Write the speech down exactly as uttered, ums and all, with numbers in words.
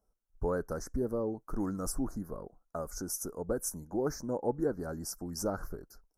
Poeta śpiewał, król nasłuchiwał, a wszyscy obecni głośno objawiali swój zachwyt.